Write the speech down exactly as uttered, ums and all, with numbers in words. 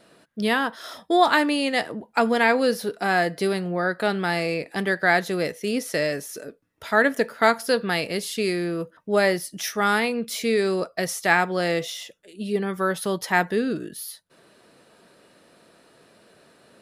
Yeah. Well, I mean, w uh, when I was, uh, doing work on my undergraduate thesis, uh, part of the crux of my issue was trying to establish universal taboos.